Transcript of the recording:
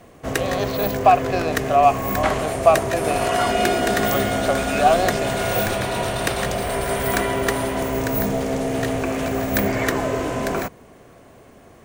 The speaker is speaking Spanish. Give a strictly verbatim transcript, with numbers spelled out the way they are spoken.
Eso es parte del trabajo, ¿no? Eso es parte de nuestras habilidades.